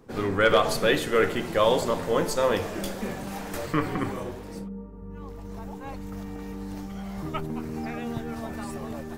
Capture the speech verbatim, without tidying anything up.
Little rev up speech. We've got to kick goals, not points, don't we?